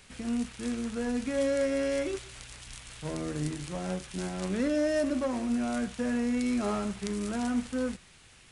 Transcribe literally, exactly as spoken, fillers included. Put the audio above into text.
Welcome to the game. Party's life now in the boneyard, setting on two lamps of